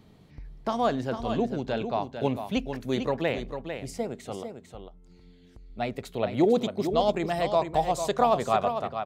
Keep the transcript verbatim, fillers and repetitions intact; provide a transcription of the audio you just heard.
Tavalliselt on lugudel ka konflikt või probleem. Mis see võiks olla? Näiteks tuleb joodikus naabrimehega kahasse kraavi kaevata.